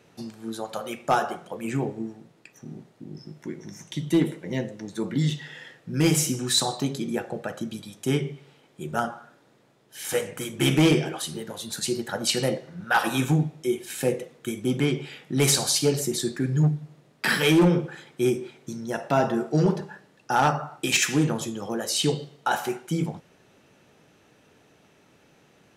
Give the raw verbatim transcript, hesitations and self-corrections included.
vous ne vous entendez pas dès le premier jour, vous, vous, vous, vous pouvez vous, vous quitter, rien ne vous oblige. Mais si vous sentez qu'il y a compatibilité, eh ben, faites des bébés. Alors si vous êtes dans une société traditionnelle, mariez-vous et faites des bébés. L'essentiel, c'est ce que nous créons. Et il n'y a pas de honte à échouer dans une relation affective.